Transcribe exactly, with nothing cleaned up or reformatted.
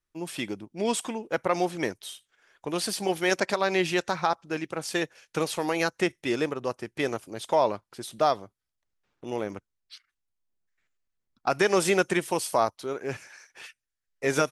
no fígado. Músculo é para movimentos. Quando você se movimenta, aquela energia está rápida ali para ser transformar em A T P. Lembra do A T P na, na escola, que você estudava? Eu não lembro. Adenosina trifosfato. Exatamente.